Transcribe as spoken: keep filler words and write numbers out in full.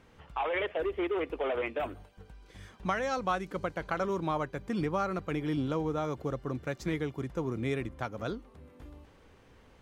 அவைகளை சரி செய்து வைத்துக் கொள்ள வேண்டும். மழையால் பாதிக்கப்பட்ட கடலூர் மாவட்டத்தில் நிவாரணப் பணிகளில் நிலவுவதாக கூறப்படும் பிரச்சனைகள் குறித்த ஒரு நேரடி தகவல்.